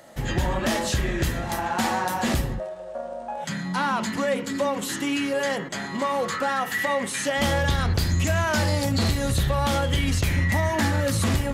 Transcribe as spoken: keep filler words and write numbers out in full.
won't let you hide. I break phone stealing, mobile phone selling. I'm cutting deals for these homeless